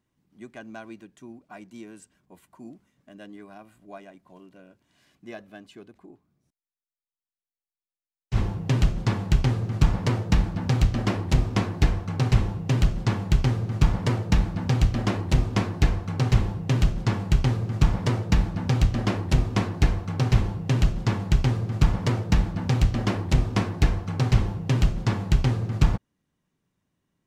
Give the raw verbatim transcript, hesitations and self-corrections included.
You can marry the two ideas of coup, and then you have why I call the, the adventure the coup.